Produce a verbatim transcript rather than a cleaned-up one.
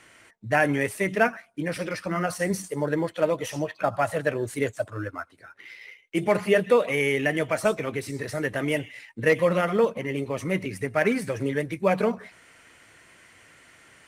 daño, etcétera, y nosotros con OnaSense hemos demostrado que somos capaces de reducir esta problemática. Y, por cierto, eh, el año pasado, creo que es interesante también recordarlo, en el InCosmetics de París dos mil veinticuatro,